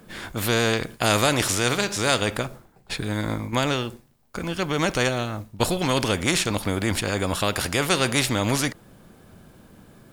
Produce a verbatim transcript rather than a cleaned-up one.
ואהבה נכזבת, זה הרקע, שמלר כנראה באמת היה בחור מאוד רגיש, אנחנו יודעים שהיה גם אחר כך גבר רגיש מהמוזיקה.